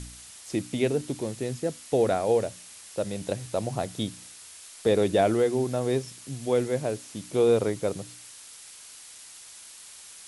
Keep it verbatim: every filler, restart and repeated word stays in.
si pierdes tu conciencia por ahora, o sea, mientras estamos aquí, pero ya luego una vez vuelves al ciclo de reencarnación.